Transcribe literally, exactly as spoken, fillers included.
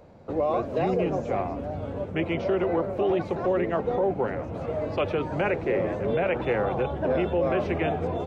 Union job, making sure that we're fully supporting our programs, such as Medicaid and Medicare, that the people of Michigan